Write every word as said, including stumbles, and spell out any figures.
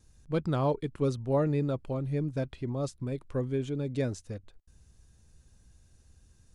But now it was borne in upon him that he must make provision against it.